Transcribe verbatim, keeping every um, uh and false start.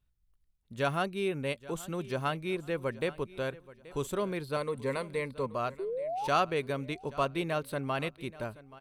ਜਹਾਂਗੀਰ ਨੇ ਉਸ ਨੂੰ ਜਹਾਂਗੀਰ ਦੇ ਵੱਡੇ ਪੁੱਤਰ ਖੁਸਰੋ ਮਿਰਜ਼ਾ ਨੂੰ ਜਨਮ ਦੇਣ ਤੋਂ ਬਾਅਦ ਸ਼ਾਹ ਬੇਗਮ ਦੀ ਉਪਾਧੀ ਨਾਲ ਸਨਮਾਨਿਤ ਕੀਤਾ।